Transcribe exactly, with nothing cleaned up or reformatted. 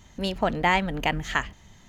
มีผลได้เหมือนกันค่ะ